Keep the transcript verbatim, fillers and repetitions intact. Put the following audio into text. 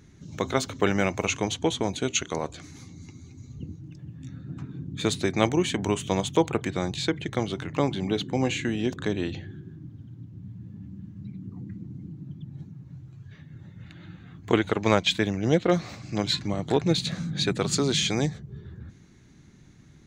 Покраска полимерным порошковым способом, цвет шоколад. Все стоит на брусе. Брус сто на сто, пропитан антисептиком, закреплен к земле с помощью якорей. Поликарбонат четыре миллиметра, ноль целых семь десятых плотность. Все торцы защищены